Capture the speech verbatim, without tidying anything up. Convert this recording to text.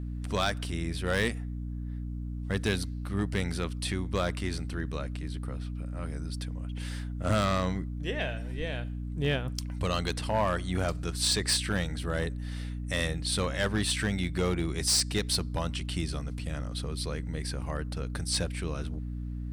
black keys, right? Right, there's groupings of two black keys and three black keys across the path. Okay, this is too much. Um, yeah, yeah, yeah. But on guitar, you have the six strings, right? And so every string you go to, it skips a bunch of keys on the piano. So it's like makes it hard to conceptualize